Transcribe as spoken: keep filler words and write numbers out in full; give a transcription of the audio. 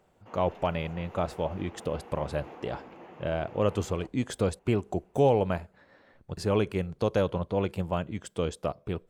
kauppa niin, niin kasvoi yksitoista prosenttia. Odotus oli yksitoista pilkku kolme, mutta se olikin toteutunut olikin vain yksitoista pilkku